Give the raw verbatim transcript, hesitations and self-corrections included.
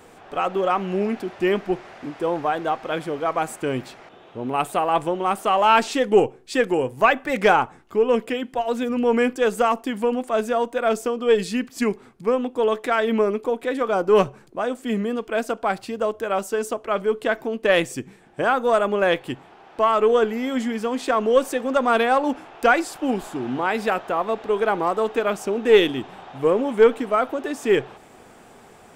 para durar muito tempo, então vai dar para jogar bastante. Vamos lá, Salah, vamos lá, Salah, chegou, chegou, vai pegar. Coloquei pause no momento exato e vamos fazer a alteração do egípcio. Vamos colocar aí, mano, qualquer jogador. Vai o Firmino pra essa partida, a alteração é só pra ver o que acontece. É agora, moleque. Parou ali, o juizão chamou, segundo amarelo, tá expulso. Mas já tava programada a alteração dele. Vamos ver o que vai acontecer.